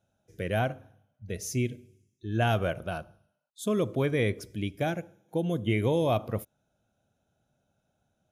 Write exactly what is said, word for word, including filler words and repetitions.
esperar decir la verdad. Solo puede explicar cómo llegó a profetizar.